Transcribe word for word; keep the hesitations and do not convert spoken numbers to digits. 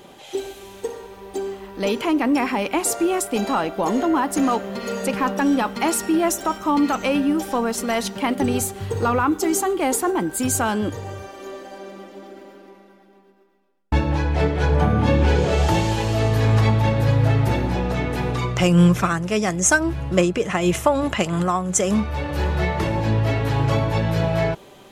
你聽緊嘅係 S B S 電台廣東話節目，即刻登入 sbs.com.au forward slash Cantonese， 瀏覽最新嘅新聞資訊。平凡嘅人生未必係風平浪靜。